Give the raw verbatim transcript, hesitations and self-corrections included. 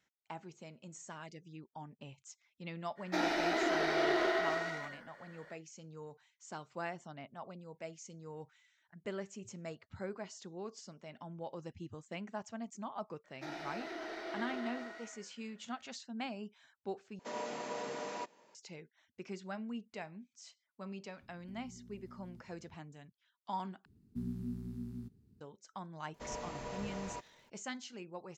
everything inside of you on it. You know, not when you're basing your value on it, not when you're basing your self-worth on it, not when you're basing your ability to make progress towards something on what other people think. That's when it's not a good thing, right? And I know that this is huge, not just for me, but for you too. Because when we don't, when we don't own this, we become codependent on results, on likes, on opinions. Essentially, what we're